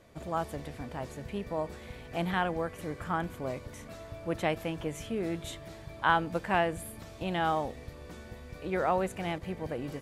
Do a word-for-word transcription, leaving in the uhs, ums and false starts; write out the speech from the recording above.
with lots of different types of people, and how to work through conflict, which I think is huge um, because, you know, you're always going to have people that you